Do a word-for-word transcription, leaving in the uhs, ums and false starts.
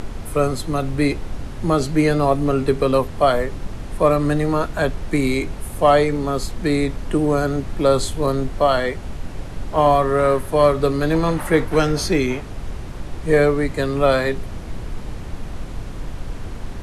Friends, must be must be an odd multiple of pi. For a minima at p, phi must be two n plus one pi, or uh, for the minimum frequency, here we can write